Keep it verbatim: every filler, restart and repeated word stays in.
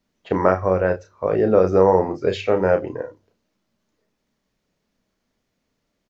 که مهارت‌های لازم آموزش را نبینند.